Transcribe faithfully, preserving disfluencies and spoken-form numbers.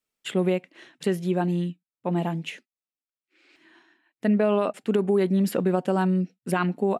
člověk přezdívaný Pomeranč. Ten byl v tu dobu jedním z obyvatelem zámku